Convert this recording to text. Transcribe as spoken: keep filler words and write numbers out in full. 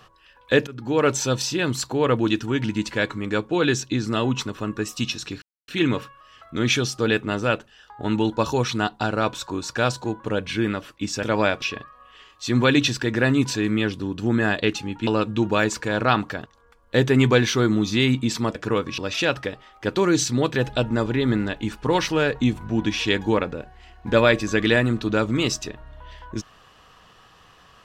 Этот город совсем скоро будет выглядеть как мегаполис из научно-фантастических фильмов, но еще сто лет назад он был похож на арабскую сказку про джиннов и саравайапча. Символической границей между двумя этими была дубайская рамка. Это небольшой музей и смотровищ, площадка, которые смотрят одновременно и в прошлое, и в будущее города. Давайте заглянем туда вместе.